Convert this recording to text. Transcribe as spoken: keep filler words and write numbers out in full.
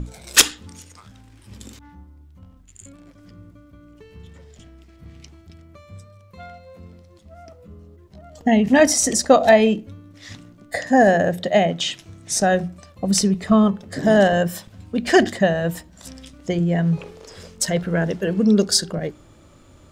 Now you've noticed it's got a curved edge, so obviously we can't curve, we could curve the um, tape around it, but it wouldn't look so great.